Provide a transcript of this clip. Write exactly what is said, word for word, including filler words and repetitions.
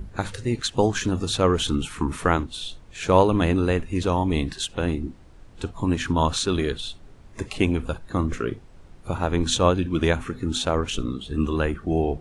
After the expulsion of the Saracens from France, Charlemagne led his army into Spain to punish Marsilius, the king of that country, for having sided with the African Saracens in the late war.